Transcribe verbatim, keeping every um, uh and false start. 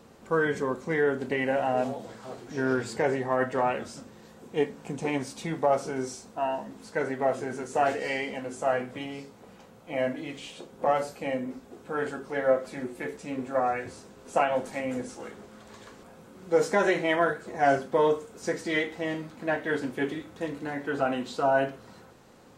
purge or clear the data on your SCSI hard drives. It contains two buses, um, SCSI buses, a side A and a side B, and each bus can purge or clear up to fifteen drives simultaneously. The SCSI Hammer has both sixty-eight pin connectors and fifty pin connectors on each side.